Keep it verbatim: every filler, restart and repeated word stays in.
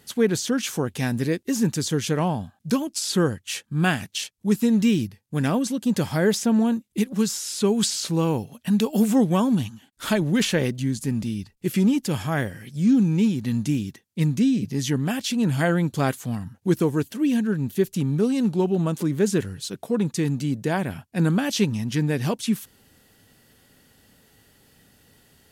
The way to search for a candidate isn't to search at all. Don't search, match with Indeed. When I was looking to hire someone, it was so slow and overwhelming. I wish I had used Indeed. If you need to hire, you need Indeed. Indeed is your matching and hiring platform with over three hundred fifty million global monthly visitors, according to Indeed data, and a matching engine that helps you... F-